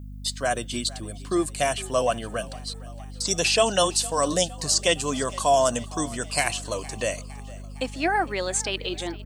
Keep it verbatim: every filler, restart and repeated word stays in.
Strategies to improve cash flow on your rentals. See the show notes for a link to schedule your call and improve your cash flow today. If you're a real estate agent